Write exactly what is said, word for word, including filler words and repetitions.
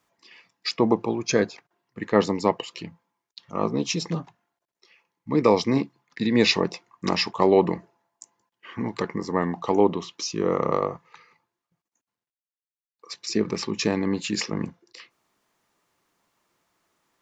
Чтобы получать при каждом запуске разные числа, мы должны перемешивать нашу колоду, ну, так называемую колоду с, псе... с псевдослучайными числами.